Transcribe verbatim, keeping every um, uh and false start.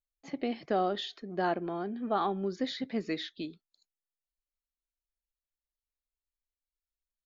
بهداشت، درمان و آموزش پزشکی